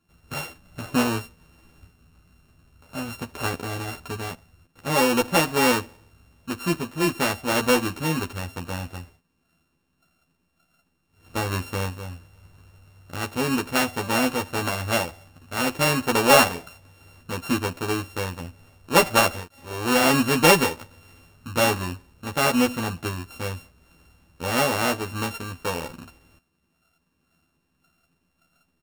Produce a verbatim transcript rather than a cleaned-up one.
Where's the part right after that? Oh, the part where the chief of police asked why Bodhi came to Casablanca. Bodhi says, uh, I came to Casablanca for my health. I came for the water. The chief of police says, uh, what water? I'm the desert. Bodhi, without missing a beat, says, well, I was misinformed.